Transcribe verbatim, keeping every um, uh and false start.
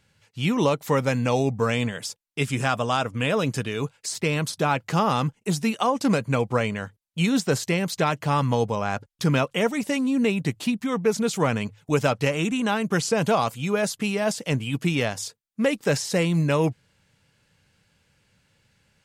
You look for the no-brainers. If you have a lot of mailing to do, Stamps dot com is the ultimate no-brainer. Use the Stamps dot com mobile app to mail everything you need to keep your business running with up to eighty-nine percent off U S P S and U P S. Make the same no